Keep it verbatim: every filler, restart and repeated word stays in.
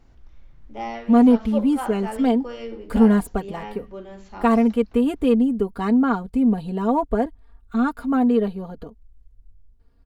મને TV salesman ઘૃણાસ્પદ લાગ્યો કારણ કે તે તેની દુકાનમાં આવતી મહિલાઓ પર આંખ માંડી રહ્યો હતો.